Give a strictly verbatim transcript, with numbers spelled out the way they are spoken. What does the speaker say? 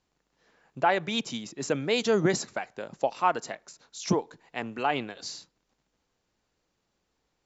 Diabetes is a major risk factor for heart attacks, stroke, and blindness.